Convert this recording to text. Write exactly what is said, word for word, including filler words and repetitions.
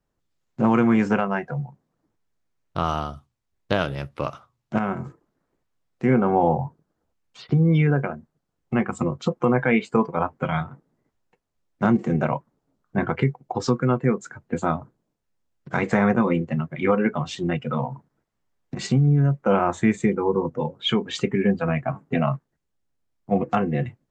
だ俺も譲らないと思ああ、だよね、やっぱ。う。うん。っていうのも、親友だからね。なんかその、ちょっと仲いい人とかだったら、なんて言うんだろう。なんか結構姑息な手を使ってさ、あいつはやめた方がいいみたいなのが言われるかもしんないけど、親友だったら正々堂々と勝負してくれるんじゃないかなっていうのは、思あるんだよね。